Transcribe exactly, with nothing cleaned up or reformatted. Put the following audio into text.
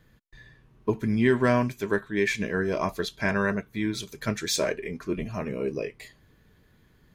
Open year-round, the recreation area offers panoramic views of the countryside, including Honeoye Lake.